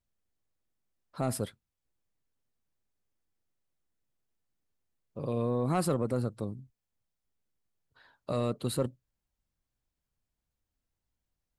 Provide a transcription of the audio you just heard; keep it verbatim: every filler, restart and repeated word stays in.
हाँ सर। अ, हाँ सर, बता सकता हूँ। अ, तो सर,